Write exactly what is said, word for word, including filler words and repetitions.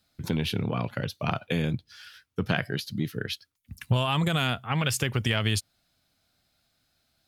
finish in a wild card spot and the Packers to be first. Well, I'm gonna I'm gonna stick with the obvious